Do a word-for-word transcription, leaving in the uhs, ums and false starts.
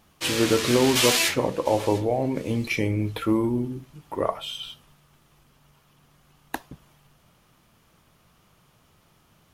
With a close-up shot of a worm inching through grass.